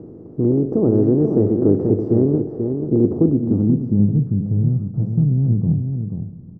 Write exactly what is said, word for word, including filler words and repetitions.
Militant à la jeunesse agricole chrétienne, il est producteur laitier agriculteur à Saint-Méen-le-Grand.